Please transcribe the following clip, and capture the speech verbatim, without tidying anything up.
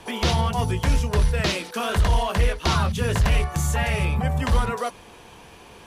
beyond all the usual things, cause all hip-hop just ain't the same. If you gonna rap